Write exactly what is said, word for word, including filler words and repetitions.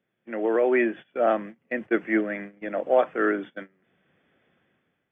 you know, we're always um, interviewing, you know, authors and